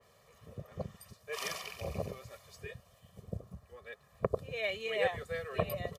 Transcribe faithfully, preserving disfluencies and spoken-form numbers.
That is the barbecue, isn't it? Just there? You want that? Yeah, yeah. Are you happy with that or yeah.